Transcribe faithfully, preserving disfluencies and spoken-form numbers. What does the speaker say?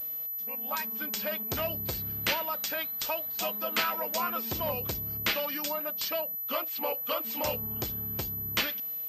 Relax and take notes while I take totes of the marijuana smoke. Throw you in a choke, gun smoke, gun smoke.